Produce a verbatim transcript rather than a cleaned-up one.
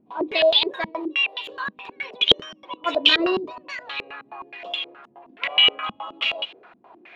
Okay, and send all the money.